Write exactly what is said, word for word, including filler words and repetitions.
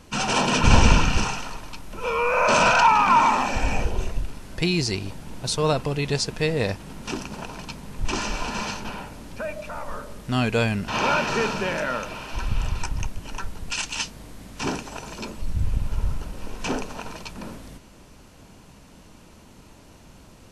Peasy. I saw that body disappear. Take cover. No, don't. That's it there.